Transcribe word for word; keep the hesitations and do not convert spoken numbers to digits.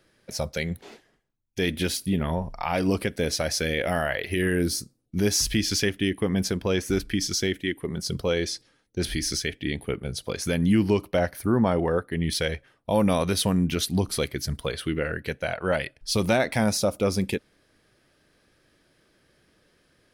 something. They just, you know, I look at this, I say, all right, here's this piece of safety equipment's in place, this piece of safety equipment's in place, this piece of safety equipment's in place. Then you look back through my work and you say, oh no, this one just looks like it's in place. We better get that right. So that kind of stuff doesn't get